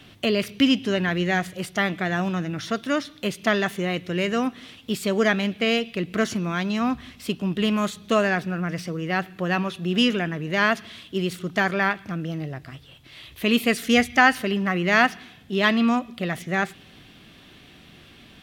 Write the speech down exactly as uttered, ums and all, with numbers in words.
El espíritu de Navidad está en cada uno de nosotros, está en la ciudad de Toledo y seguramente que el próximo año, si cumplimos todas las normas de seguridad, podamos vivir la Navidad y disfrutarla también en la calle. Felices fiestas, feliz Navidad y ánimo que la ciudad